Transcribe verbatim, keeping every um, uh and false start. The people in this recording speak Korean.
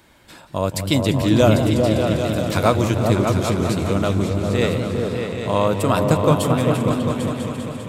어, 특히 이제 빌라라든지 다가구 주택을 중심으로 해서 일어나고 있는데 어, 좀 안타까운 측면이 좀 있죠.